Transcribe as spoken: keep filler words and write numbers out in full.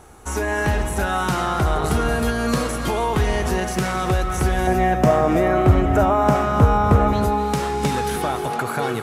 Serca, żeby móc powiedzieć, nawet czy nie pamiętam, ile trwa odkochanie.